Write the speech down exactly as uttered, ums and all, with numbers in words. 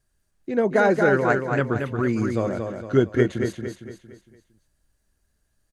You know, guys, you know, guys that are like, like number threes on a good pitch.